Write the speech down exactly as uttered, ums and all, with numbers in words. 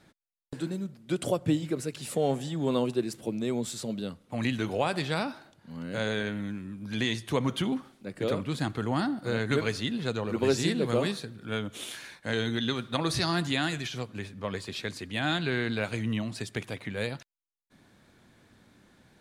Donnez-nous deux, trois pays comme ça qui font envie, où on a envie d'aller se promener, où on se sent bien. Bon, l'île de Groix déjà. Ouais. Euh, les Tuamotu. D'accord. Tuamotu, c'est un peu loin. Euh, le, le Brésil, j'adore le, le Brésil. Brésil ouais, oui, c'est le, euh, le, dans l'océan Indien, il y a des choses. Les, bon, les Seychelles, c'est bien. Le, la Réunion, c'est spectaculaire.